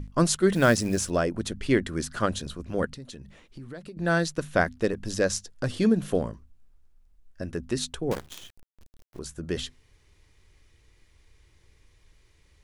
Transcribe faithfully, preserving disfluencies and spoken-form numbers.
On scrutinizing this light, which appeared to his conscience with more attention, he recognized the fact that it possessed a human form, and that this torch was the bishop.